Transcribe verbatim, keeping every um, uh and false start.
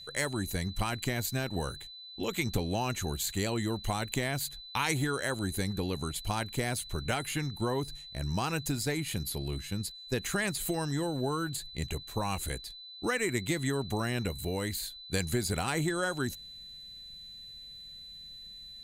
Everything Podcast Network. Looking to launch or scale your podcast? I Hear Everything delivers podcast production, growth, and monetization solutions that transform your words into profit. Ready to give your brand a voice? Then visit I Hear Everything.